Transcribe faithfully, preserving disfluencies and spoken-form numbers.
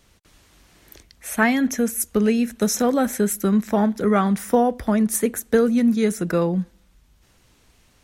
Scientists believe the Solar System formed around four point six billion years ago.